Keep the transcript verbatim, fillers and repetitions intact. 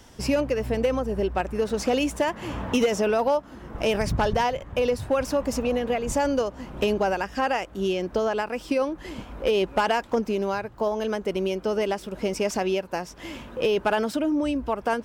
Que defendemos desde el Partido Socialista y desde luego eh, respaldar el esfuerzo que se vienen realizando en Guadalajara y en toda la región eh, para continuar con el mantenimiento de las urgencias abiertas. Eh, para nosotros es muy importante